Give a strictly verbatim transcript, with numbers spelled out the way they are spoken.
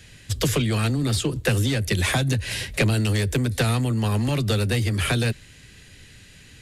الطفل يعانون سوء تغذية الحاد، كما أنه يتم التعامل مع مرضى لديهم حالات